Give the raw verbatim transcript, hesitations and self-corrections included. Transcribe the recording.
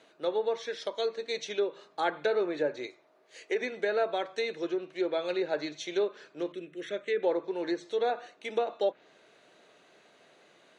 নববর্ষের সকাল থেকেই ছিল আড্ডার মেজাজে। এদিন বেলা বাড়তেই ভোজনপ্রিয় বাঙালি হাজির ছিল নতুন পোশাকে বড় কোনো রেস্তোরাঁ কিংবা